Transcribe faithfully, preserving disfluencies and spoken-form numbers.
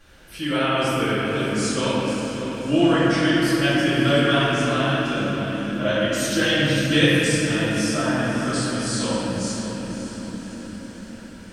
A few hours the curtain stopped. Warring troops met in no man's land and uh, exchanged gifts and sang Christmas songs.